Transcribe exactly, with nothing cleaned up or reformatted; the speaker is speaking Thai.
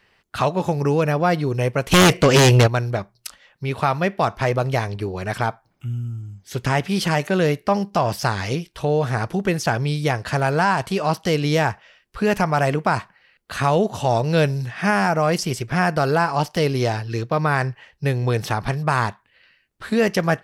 เขาก็คงรู้นะว่าอยู่ในประเทศตัวเองเนี่ยมันแบบมีความไม่ปลอดภัยบางอย่างอยู่นะครับสุดท้ายพี่ชายก็เลยต้องต่อสายโทรหาผู้เป็นสามีอย่างคาราล่าที่ออสเตรเลียเพื่อทำอะไรรู้ป่ะเขาขอเงินห้าร้อยสี่สิบห้าดอลลาร์ออสเตรเลียหรือประมาณ หนึ่งหมื่นสามพัน บาทเพื่อจะมา